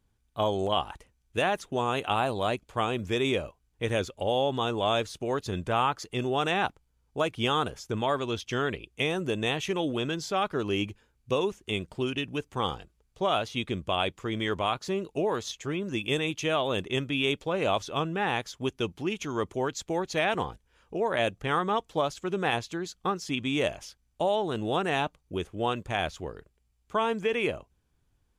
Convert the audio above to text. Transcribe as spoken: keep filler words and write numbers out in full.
A lot. That's why I like Prime Video. It has all my live sports and docs in one app, like Giannis, The Marvelous Journey, and the National Women's Soccer League, both included with Prime. Plus, you can buy Premier Boxing or stream the N H L and N B A playoffs on Max with the Bleacher Report Sports add-on, or add Paramount Plus for the Masters on C B S. All in one app with one password. Prime Video.